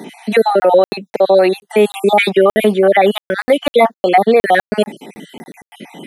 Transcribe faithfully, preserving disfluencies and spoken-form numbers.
lloró y todo, y te decía, llora y llora, y no de que las pelas le dan